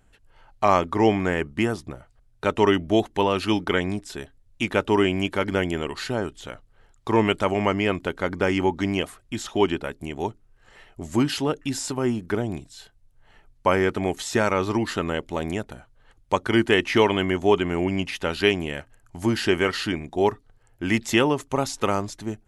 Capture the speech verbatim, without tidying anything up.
А огромная бездна, которой Бог положил границы и которые никогда не нарушаются, кроме того момента, когда его гнев исходит от него, вышла из своих границ. Поэтому вся разрушенная планета, покрытая черными водами уничтожения выше вершин гор, летела в пространстве